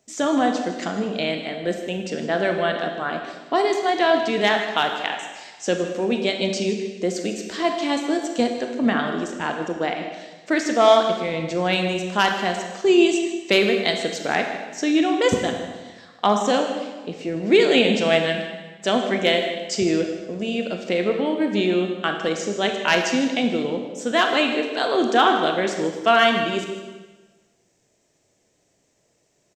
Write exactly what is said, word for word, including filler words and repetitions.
so much for coming in and listening to another one of my Why Does My Dog Do That podcast. So before we get into this week's podcast, let's get the formalities out of the way. First of all, if you're enjoying these podcasts, please favorite and subscribe so you don't miss them. Also, if you're really enjoying them, don't forget to leave a favorable review on places like iTunes and Google, so that way your fellow dog lovers will find these